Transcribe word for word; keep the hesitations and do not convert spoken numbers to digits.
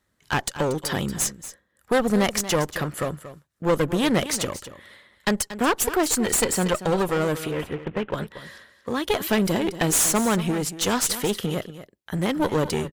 at all times. Where will the next job come from? Will there be a next job? And perhaps the question that sits under all of our other fears is the big one. Will I get found out as someone who is just faking it? And then what will I do?